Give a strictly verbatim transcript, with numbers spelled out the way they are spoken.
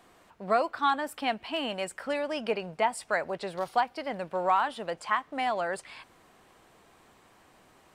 Ro Khanna's campaign is clearly getting desperate, which is reflected in the barrage of attack mailers